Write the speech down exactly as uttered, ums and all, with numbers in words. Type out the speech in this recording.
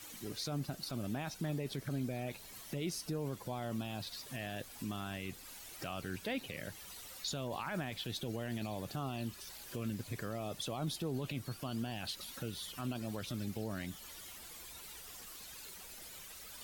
some some of the mask mandates are coming back. They still require masks at my daughter's daycare. So I'm actually still wearing it all the time, going in to pick her up. So I'm still looking for fun masks because I'm not going to wear something boring.